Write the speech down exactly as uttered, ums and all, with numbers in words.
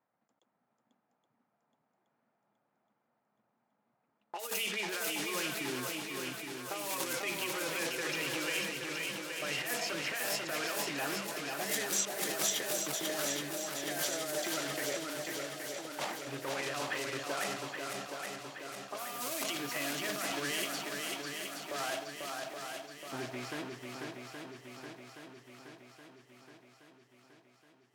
All the G Ps that I'm willing to. Oh, thank you for the minister, J Q A. If I had some chests, I would open them. Yes, yes, chests this morning. two hundred ticket. Is it the way to help pay this guy? Oh, let me keep his hands. He has not great. But, but, it was decent. It was decent. It was decent.